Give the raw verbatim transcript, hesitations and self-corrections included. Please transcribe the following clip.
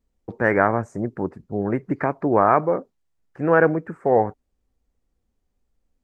Eu pegava assim, pô, tipo, um litro de catuaba que não era muito forte.